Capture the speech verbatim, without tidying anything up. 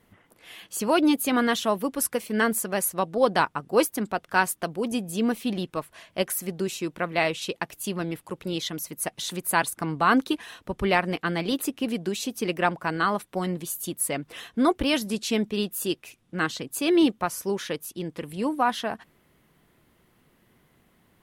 Сегодня тема нашего выпуска «Финансовая свобода», а гостем подкаста будет Дима Филиппов, экс-ведущий управляющий активами в крупнейшем швейцарском банке, популярный аналитик и ведущий телеграм-каналов по инвестициям. Но прежде чем перейти к нашей теме и послушать интервью ваше,